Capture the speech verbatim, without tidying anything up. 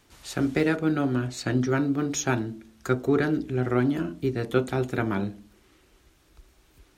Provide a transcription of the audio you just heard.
Sant Pere bon home, Sant Joan bon sant, que curen la ronya i de tot altre mal.